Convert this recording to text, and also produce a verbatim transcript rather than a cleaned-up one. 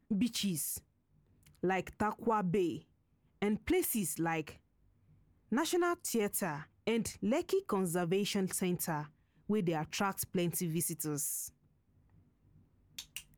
beaches like Takwa Bay and places like National Theatre and Lekki Conservation Center where they attract plenty visitors.